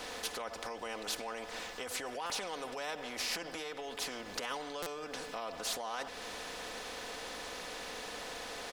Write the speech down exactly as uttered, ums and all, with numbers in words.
start the program this morning. If you're watching on the web, you should be able to download uh, the slide.